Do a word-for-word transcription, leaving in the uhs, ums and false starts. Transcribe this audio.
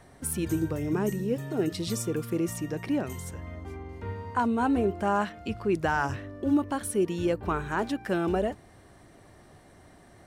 sido em banho-maria antes de ser oferecido à criança. Amamentar e cuidar, uma parceria com a Rádio Câmara